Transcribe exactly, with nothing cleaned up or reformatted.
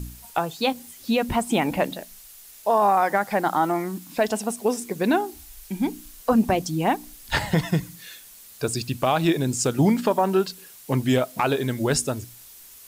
euch jetzt hier passieren könnte? Oh, gar keine Ahnung. Vielleicht, dass ich was Großes gewinne? Mhm. Und bei dir? Dass sich die Bar hier in einen Saloon verwandelt und wir alle in einem Western